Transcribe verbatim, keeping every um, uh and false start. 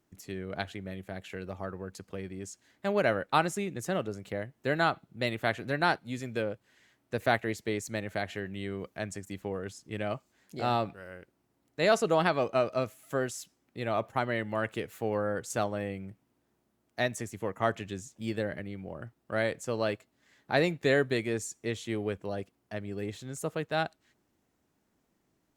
to actually manufacture the hardware to play these. And whatever. Honestly, Nintendo doesn't care. They're not manufacturing. They're not using the the factory space to manufacture new N sixty-fours, you know? Yeah. Um, right. They also don't have a, a, a first, you know, a primary market for selling N sixty-four cartridges either anymore, right? So, like, I think their biggest issue with, like, emulation and stuff like that